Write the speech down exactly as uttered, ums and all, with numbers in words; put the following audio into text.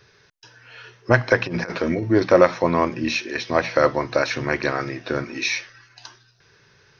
Megtekinthető mobiltelefonon is és nagyfelbontású megjelenítőn is.